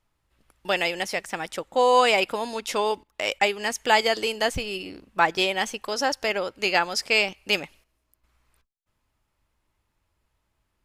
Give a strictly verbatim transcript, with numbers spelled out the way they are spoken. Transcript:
Bueno, hay una ciudad que se llama Chocó y hay como mucho, eh, hay unas playas lindas y ballenas y cosas, pero digamos que, dime.